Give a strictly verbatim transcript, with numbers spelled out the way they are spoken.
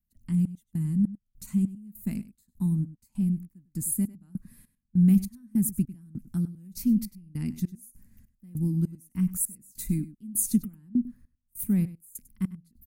age ban taking effect on tenth of December, Meta has begun alerting teenagers they will lose access to Instagram, Threads and